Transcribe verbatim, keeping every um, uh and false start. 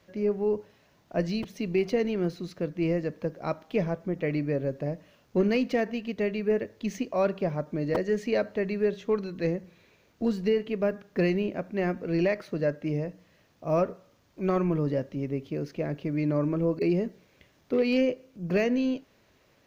है वो अजीब सी बेचैनी महसूस करती है जब तक आपके हाथ में टेडी बेयर रहता है। वो नहीं चाहती कि टेडी बेयर किसी और के हाथ में जाए। जैसे ही आप टेडी बेयर छोड़ देते हैं उस देर के बाद ग्रैनी अपने आप रिलैक्स हो जाती है और नॉर्मल हो जाती है। देखिए उसकी आंखें भी नॉर्मल हो गई है। तो ये ग्रैनी